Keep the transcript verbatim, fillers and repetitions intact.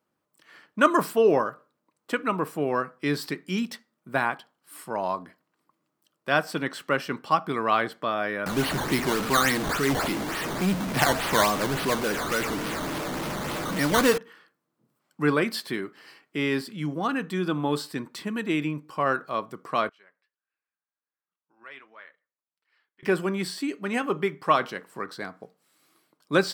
Number four, tip number four is to eat that frog. That's an expression popularized by uh, Mister Speaker Brian Tracy. Eat that frog. I just love that expression. And what it relates to is you want to do the most intimidating part of the project right away. Because when you see, when you have a big project, for example, let's